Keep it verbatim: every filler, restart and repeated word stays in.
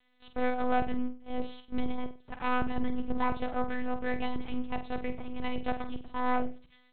For eleven-ish minutes, um, and then you can watch it over and over again and catch everything, and I definitely paused